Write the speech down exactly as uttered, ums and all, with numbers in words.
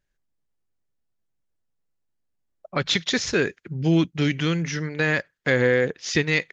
Açıkçası bu duyduğun cümle e, seni